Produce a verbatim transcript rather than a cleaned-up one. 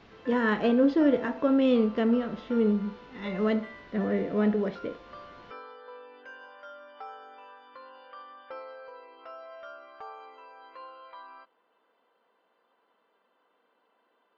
Yeah, and also the Aquaman coming out soon. I want I want to watch that.